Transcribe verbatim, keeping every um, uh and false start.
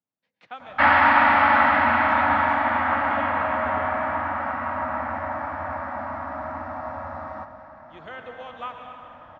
Come in. You heard the word lock?